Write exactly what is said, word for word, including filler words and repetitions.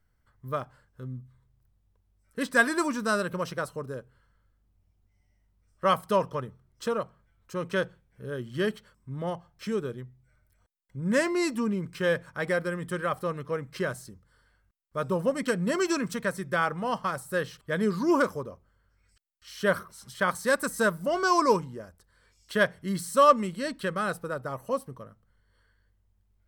و هیچ دلیلی وجود نداره که ما شکست خورده رفتار کنیم. چرا؟ چون که یک، ما کیو داریم؟ نمیدونیم که اگر داریم اینطوری رفتار میکنیم کی هستیم. و دومی که نمیدونیم چه کسی در ما هستش، یعنی روح خدا. شخص، شخصیت سوم الوهیت که عیسی میگه که من از پدر درخواست میکنم